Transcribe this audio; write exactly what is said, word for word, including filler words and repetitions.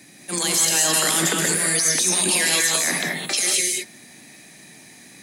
Lifestyle for entrepreneurs you won't hear elsewhere. Here's your